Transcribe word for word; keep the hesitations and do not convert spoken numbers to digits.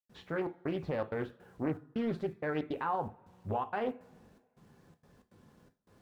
string retailers refused to carry the album. Why?